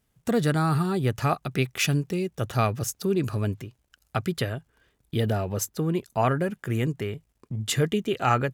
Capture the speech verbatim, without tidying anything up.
अत्र जनाः यथा अपेक्षन्ते तथा वस्तूनि भवन्ति अपि च यदा वस्तूनि आर्डर् क्रियन्ते झटिति आगत्य